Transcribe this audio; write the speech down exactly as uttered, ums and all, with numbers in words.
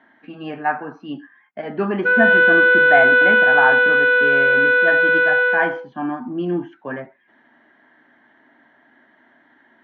Finirla così, ehm, dove le spiagge sono più belle tra l'altro, perché le spiagge di Cascais sono minuscole.